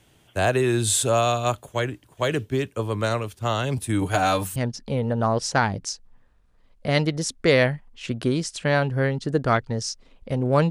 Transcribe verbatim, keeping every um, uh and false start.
That is uh, quite quite a bit of amount of time to have. Hemmed in on all sides. And in despair, she gazed round her into the darkness and wondered